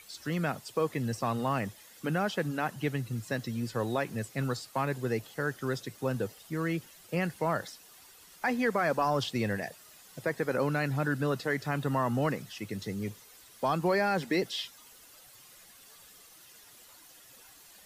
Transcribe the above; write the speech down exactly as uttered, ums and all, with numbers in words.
stream outspokenness online, Minaj had not given consent to use her likeness and responded with a characteristic blend of fury and farce. I hereby abolish the internet. Effective at oh nine hundred military time tomorrow morning, she continued. Bon voyage, bitch.